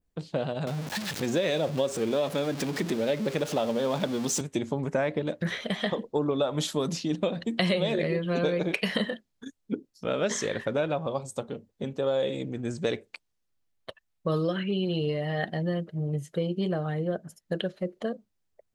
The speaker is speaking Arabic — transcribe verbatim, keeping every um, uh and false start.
مش زي هنا في مصر اللي هو فاهم، انت ممكن تبقى راكبه كده في العربيه واحد بيبص في التليفون بتاعك، لا قول له لا مش فاضي. لا انت ايوه مالك ايوه انت. فاهمك. فبس يعني، فده لو هروح استقر. انت بقى ايه بالنسبه لك؟ والله، آه، انا بالنسبه لي لو عايزه استقر في حته،